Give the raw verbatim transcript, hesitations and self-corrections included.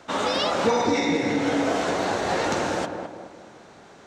ยกที่